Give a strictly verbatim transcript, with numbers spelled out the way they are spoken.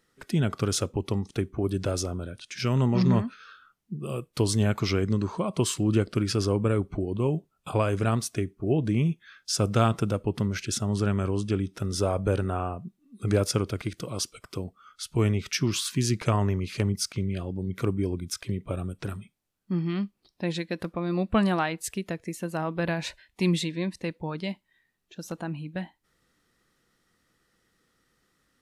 na ktoré sa potom v tej pôde dá zamerať. Čiže ono možno mm-hmm. to znie akože jednoducho, a to sú ľudia, ktorí sa zaoberajú pôdou, ale aj v rámci tej pôdy sa dá teda potom ešte samozrejme rozdeliť ten záber na viacero takýchto aspektov, spojených či už s fyzikálnymi, chemickými alebo mikrobiologickými parametrami. Mm-hmm. Takže keď to poviem úplne laicky, tak ty sa zaoberáš tým živým v tej pôde, čo sa tam hýbe?